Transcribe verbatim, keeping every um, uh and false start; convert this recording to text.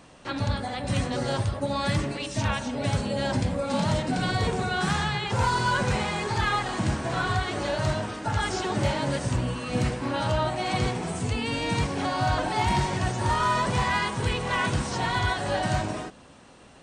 I'm on like another one, recharged and ready to run, run, run, roaring louder than thunder, but you'll never see it coming, see it coming, as long as we got each other.